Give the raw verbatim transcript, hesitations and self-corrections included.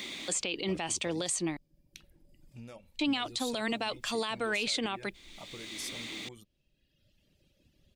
real estate investor listener. Reaching out to learn about collaboration opportunities.